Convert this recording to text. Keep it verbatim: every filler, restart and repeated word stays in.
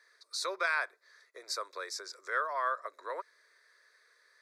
So bad in some places, there are a growing